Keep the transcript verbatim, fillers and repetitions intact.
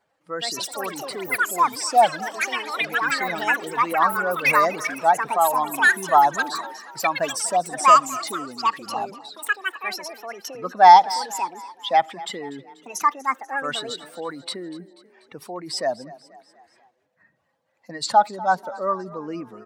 verses forty-two to forty-seven. It'll be on your overhead if you'd like to follow along in the Pew Bibles. It's on page seven seventy-two in the Pew Bibles. Verses forty-two, Book of Acts, forty-seven. Chapter two, and it's talking about the early verses believers. forty-two to forty-seven. And it's talking about the early believers.